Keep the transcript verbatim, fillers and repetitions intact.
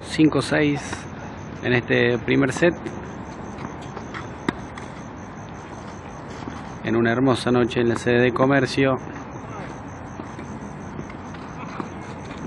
cinco seis en este primer set, en una hermosa noche en la sede de comercio.